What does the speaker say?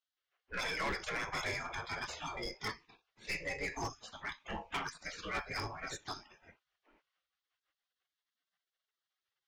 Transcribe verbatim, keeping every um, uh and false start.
L'ultima variante della sua vita si dedicò soprattutto alla stesura di opere storiche.